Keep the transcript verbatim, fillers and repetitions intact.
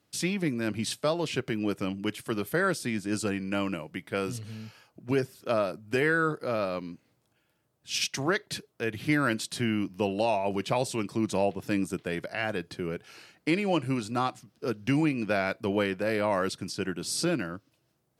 receiving them, he's fellowshipping with them, which for the Pharisees is a no-no because mm-hmm. with uh, their um, strict adherence to the law, which also includes all the things that they've added to it, anyone who is not uh, doing that the way they are is considered a sinner.